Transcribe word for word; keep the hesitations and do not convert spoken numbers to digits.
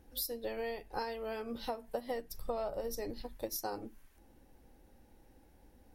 Subsidiary I R E M have their headquarters in Hakkasan.